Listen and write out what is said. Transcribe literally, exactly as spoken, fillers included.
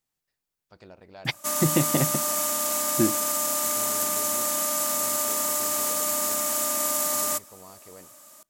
para que la arreglara. Sí. Como, ah, que bueno,